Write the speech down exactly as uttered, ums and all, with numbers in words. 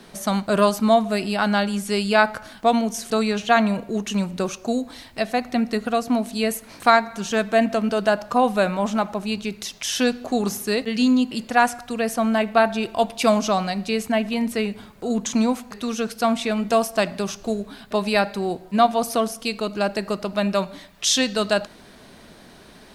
Są rozmowy i analizy, jak pomóc w dojeżdżaniu uczniów do szkół. Efektem tych rozmów jest fakt, że będą dodatkowe, można powiedzieć, trzy kursy linii i tras, które są najbardziej obciążone, gdzie jest najwięcej uczniów, którzy chcą się dostać do szkół powiatu nowosolskiego, dlatego to będą trzy dodatkowe